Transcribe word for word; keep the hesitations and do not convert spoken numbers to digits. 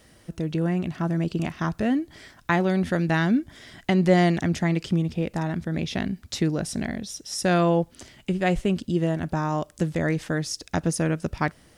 what they're doing and how they're making it happen. I learn from them, and then I'm trying to communicate that information to listeners. So if I think even about the very first episode of the podcast,